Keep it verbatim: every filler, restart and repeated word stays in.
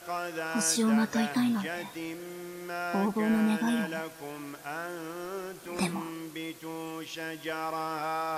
星をまといたいなんて横暴な願いよね。でも